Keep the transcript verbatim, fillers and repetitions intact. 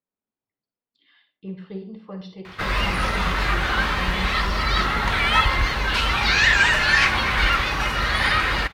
Im Frieden von Stettin